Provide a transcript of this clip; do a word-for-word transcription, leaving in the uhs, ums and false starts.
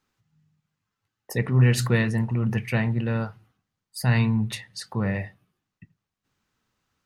Secluded squares include the triangular Synge square.